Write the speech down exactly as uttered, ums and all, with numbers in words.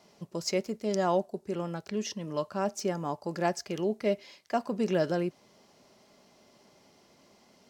posjetitelja okupilo na ključnim lokacijama oko gradske luke kako bi gledali